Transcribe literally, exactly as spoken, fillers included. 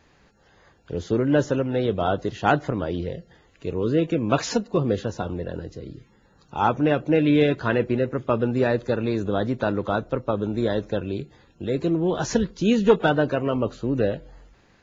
रसूलुल्लाह सल्लल्लाहु अलैहि वसल्लम ने ये बात इरशाद फरमाई है कि रोजे के मकसद को हमेशा सामने रहना चाहिए। आपने अपने लिए खाने पीने पर पाबंदी आयद कर ली, इज़दवाजी ताल्लुकात पर पाबंदी आयद कर ली, लेकिन वो असल चीज जो पैदा करना मकसूद है